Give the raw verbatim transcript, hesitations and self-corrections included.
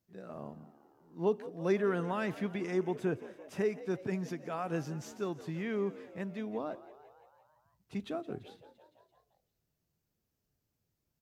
um, look later in life, you'll be able to take the things that God has instilled to you and do what? Teach others.